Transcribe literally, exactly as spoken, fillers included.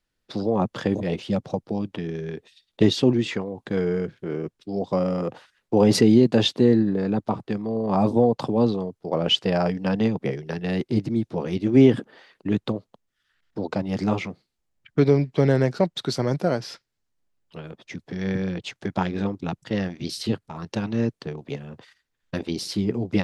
pouvons après vérifier à propos de, des solutions que, euh, pour, euh, pour essayer d'acheter l- l'appartement avant trois ans, pour l'acheter à une année ou bien une année et demie pour réduire le temps, pour gagner de l'argent. Tu peux don- donner un exemple parce que ça m'intéresse. Euh, tu peux, tu peux par exemple après investir par Internet euh, ou bien investir ou bien